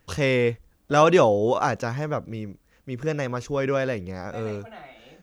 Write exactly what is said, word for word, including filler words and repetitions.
โอเคแล้วเดี๋ยวอาจจะให้แบบมีมีเพื่อนในมาช่วยด้วยอะไรอย่างเงี้ยเออ